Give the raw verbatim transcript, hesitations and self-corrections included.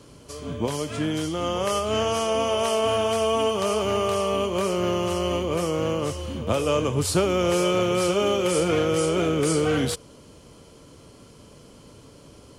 على الحسين